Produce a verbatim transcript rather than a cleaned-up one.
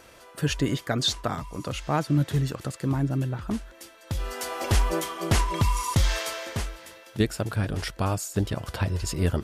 verstehe ich ganz stark unter Spaß und natürlich auch das gemeinsame Lachen. Wirksamkeit und Spaß sind ja auch Teile des Ehrenamts.